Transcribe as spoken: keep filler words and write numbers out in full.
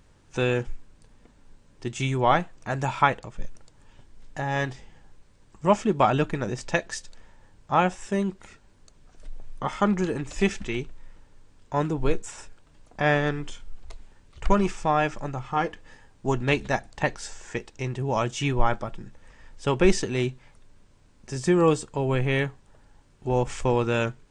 the the G U I and the height of it. And roughly by looking at this text, I think one hundred fifty on the width and twenty-five on the height would make that text fit into our G U I button. So basically the zeros over here were for the